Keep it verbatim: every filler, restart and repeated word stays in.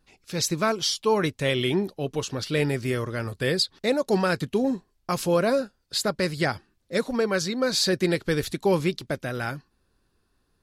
Φεστιβάλ Storytelling, όπως μας λένε οι διοργανωτές. Ένα κομμάτι του αφορά στα παιδιά. Έχουμε μαζί μας την εκπαιδευτικό Βίκη Πεταλά.